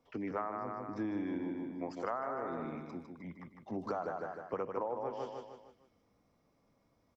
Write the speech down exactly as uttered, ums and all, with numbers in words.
oportunidade de mostrar e, e colocar para provas